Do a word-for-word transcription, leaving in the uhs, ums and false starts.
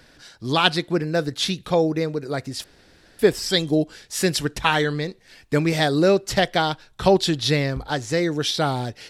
Logic with another cheat code in with like his fifth single since retirement. Then we had Lil Tecca, Culture Jam, Isaiah Rashad,